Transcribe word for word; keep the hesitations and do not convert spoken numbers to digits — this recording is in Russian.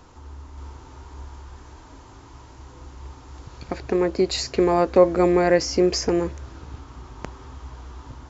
автоматический молоток гомера симпсона